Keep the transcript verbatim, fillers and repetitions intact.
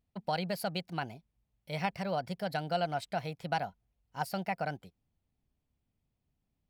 ପରିବେଶବିତ୍ମାନେ ଏହାଠାରୁ ଅଧିକ ଜଙ୍ଗଲ ନଷ୍ଟ ହୋଇଥିବାର ଆଶଙ୍କା କରନ୍ତି।